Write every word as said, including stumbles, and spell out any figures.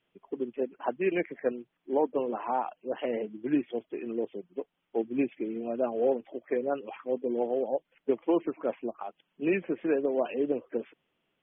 ku dhinteen haddii ninka kan loo dan lahaa waxay ahayd boliis horta in loo soo diro oo boliiska yimaadaan warrant ku keenaan maxkamadda looga waco the processkaas la qaato niisa sideeda waa ciidankaas